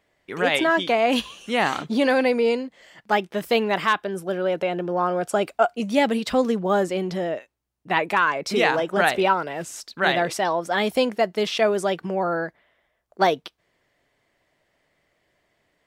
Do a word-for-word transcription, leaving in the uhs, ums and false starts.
Right. It's not he, gay. Yeah. You know what I mean? Like the thing that happens literally at the end of Mulan where it's like, uh, yeah, but he totally was into that guy too. Yeah, like, let's right. be honest right. with ourselves. And I think that this show is like more like